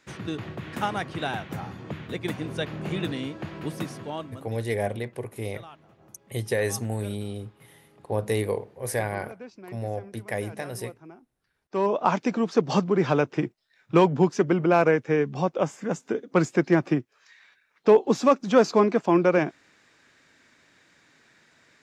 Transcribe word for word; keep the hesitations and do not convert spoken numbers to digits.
खाना खिलाया था, लेकिन हिंसक भीड़ ने उस ISKCON ¿Cómo llegarle? Porque ella es muy, como te digo, o sea, como picadita, no sé. तो आर्थिक रूप से बहुत बुरी हालत थी, लोग भूख से बिलबिला रहे थे, बहुत अस्त व्यस्त परिस्थितियां थी। तो उस वक्त जो इस्कॉन के फाउंडर हैं